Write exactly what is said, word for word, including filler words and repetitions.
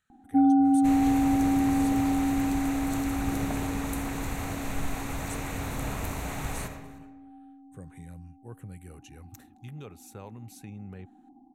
Look at his website. From him. Where can they go, Jim? You can go to seldom seen maple